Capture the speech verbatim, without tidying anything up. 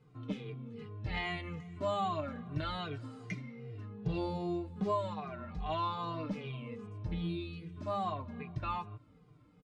N for nurse, O for orange, P for peacock,